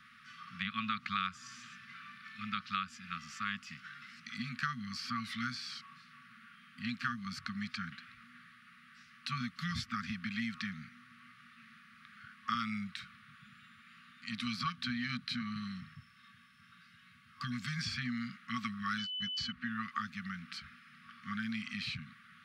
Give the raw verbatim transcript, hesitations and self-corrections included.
the underclass, underclass in our society. Yinka was selfless. Yinka was committed to the cause that he believed in. And it was up to you to convince him otherwise with superior argument on any issue.